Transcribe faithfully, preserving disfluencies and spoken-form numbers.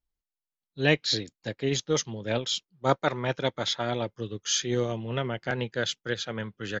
L'èxit d'aquells dos models va permetre passar a la producció amb una mecànica expressament projectada.